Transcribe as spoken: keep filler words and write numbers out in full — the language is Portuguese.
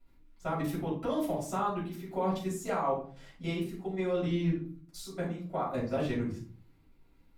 Sabe? Ficou tão forçado que ficou artificial. E aí ficou meio ali super bem quadro. É, exagero isso.